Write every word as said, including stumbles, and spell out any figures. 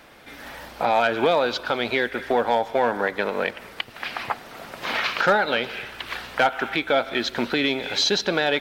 uh, as well as coming here to Fort Hall Forum regularly. Currently, Doctor Peikoff is completing a systematic